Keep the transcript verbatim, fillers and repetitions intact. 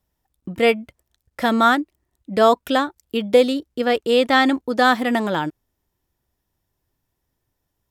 Bread, khaman, dhokla, idli ഇവ ഏതാനും ഉദാഹരണങ്ങളാണ്.